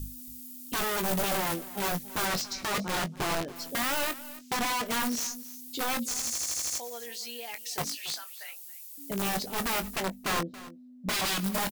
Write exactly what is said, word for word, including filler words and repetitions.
in the middle of those two odd boards. Or that is just whole other z-axis or something. And there's other factors that are much